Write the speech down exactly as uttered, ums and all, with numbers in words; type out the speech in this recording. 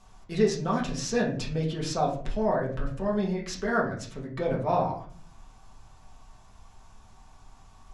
It is not a sin to make yourself poor in performing experiments for the good of all.